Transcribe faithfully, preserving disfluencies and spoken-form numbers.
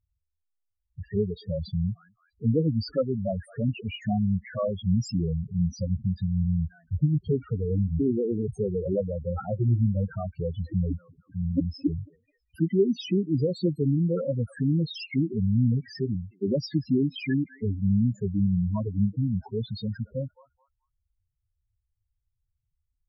Before this lessons, it was discovered by French astronomer Charles Messier in seventeen seventy-nine. I think he played for the Rangers. What was it for? I love that guy. I didn't even like hockey. I just know Messier. fifty-eighth Street is also the number of a famous street in New York City. The West fifty-eighth Street is known for being in the heart of Manhattan and close to Central Park.